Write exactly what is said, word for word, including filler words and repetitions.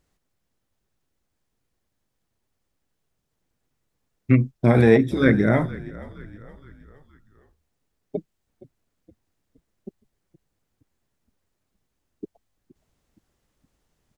Hum, Olha aí que legal.